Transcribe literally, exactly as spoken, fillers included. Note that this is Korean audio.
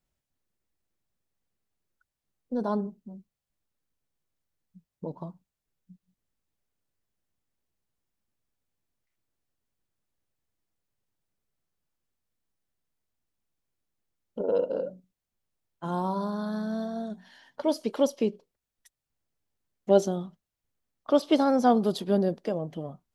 근데 난, 뭐가? 으, 아, 크로스핏, 크로스핏. 맞아. 크로스핏 하는 사람도 주변에 꽤 많더라.